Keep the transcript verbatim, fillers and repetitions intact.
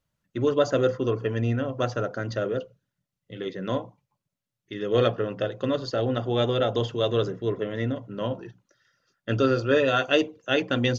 ¿Y vos vas a ver fútbol femenino? ¿Vas a la cancha a ver? Y le dice, no. Y le vuelvo a preguntar, ¿conoces a una jugadora, dos jugadoras de fútbol femenino? No. Dice. Entonces, ve, ahí, ahí también